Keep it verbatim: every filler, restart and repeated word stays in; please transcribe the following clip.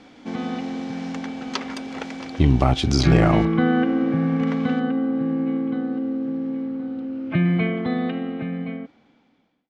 Embate desleal.